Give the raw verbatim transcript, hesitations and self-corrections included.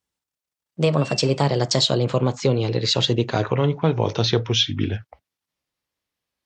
Devono facilitare l'accesso alle informazioni e alle risorse di calcolo ogni qualvolta sia possibile.